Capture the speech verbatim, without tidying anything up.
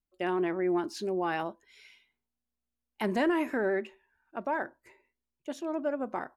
down every once in a while. And then I heard a bark, just a little bit of a bark.